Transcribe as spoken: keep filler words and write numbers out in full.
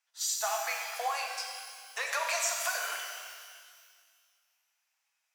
Stopping point? Then go get some food.